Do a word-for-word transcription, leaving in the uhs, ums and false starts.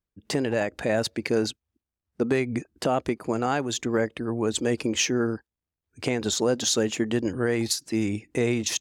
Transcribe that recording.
Tenant Act passed, because the big topic when I was director was making sure the Kansas legislature didn't raise the age